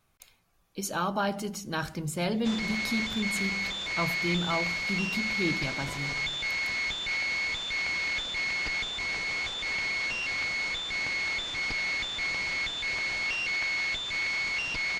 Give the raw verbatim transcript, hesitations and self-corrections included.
Es arbeitet nach demselben Wiki-Prinzip, auf dem auch die Wikipedia basiert.